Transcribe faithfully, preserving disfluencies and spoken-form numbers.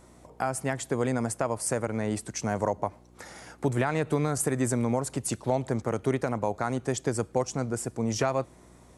А сняг ще вали на места в Северна и Източна Европа. Под влиянието на средиземноморски циклон температурите на Балканите ще започнат да се понижават.